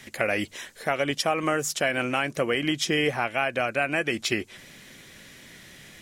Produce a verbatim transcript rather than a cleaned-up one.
کړی. ښاغلي چالمرز چینل ناین ته ویلي چې هغه ډاډه نه دی چې